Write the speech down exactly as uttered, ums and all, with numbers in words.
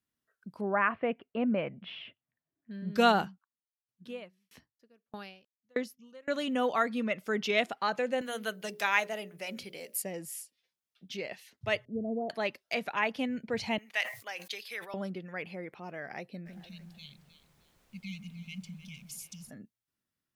graphic image. Mm. G. GIF. That's a good point. There's literally no argument for GIF other than the, the, the guy that invented it says GIF. But you know what? Like, if I can pretend that, like, J K Rowling didn't write Harry Potter, I can pretend that the guy that invented GIFs doesn't